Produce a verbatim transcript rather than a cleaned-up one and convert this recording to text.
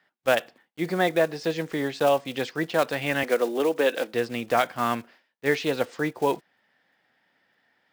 But you can make that decision for yourself. You just reach out to Hannah, go to little bit of disney dot com. There she has a free quote.